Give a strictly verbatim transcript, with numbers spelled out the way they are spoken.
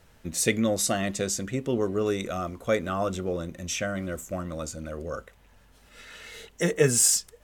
signal scientists, and people were really um, quite knowledgeable in, in sharing their formulas and their work. As